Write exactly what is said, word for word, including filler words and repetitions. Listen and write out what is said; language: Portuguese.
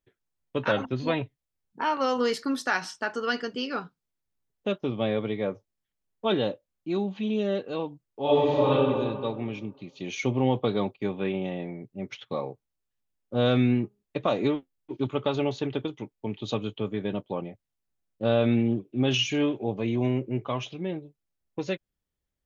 Boa tarde, tudo Alô, bem? Alô, Luís, como estás? Está tudo bem contigo? Está tudo bem, obrigado. Olha, eu vinha a ouvi falar aqui de, de algumas notícias sobre um apagão que houve em, em Portugal. Hum, epá, eu, eu por acaso não sei muita coisa, porque como tu sabes eu estou a viver na Polónia. Hum, mas uh, houve aí um, um caos tremendo. Consegue?